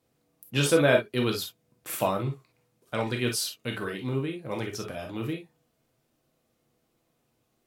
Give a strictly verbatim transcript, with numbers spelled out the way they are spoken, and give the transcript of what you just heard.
just in that it was fun. I don't think it's a great movie. I don't think it's a bad movie.